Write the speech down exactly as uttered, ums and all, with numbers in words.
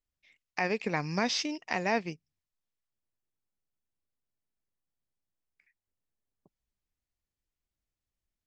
avec la machine à laver.